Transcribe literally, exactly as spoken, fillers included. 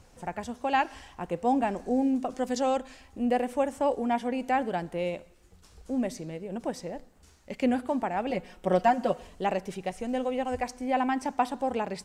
fracaso escolar a que pongan un profesor de refuerzo unas horitas durante un mes y medio. No puede ser. Es que no es comparable. Por lo tanto, la rectificación del Gobierno de Castilla-La Mancha pasa por la restitución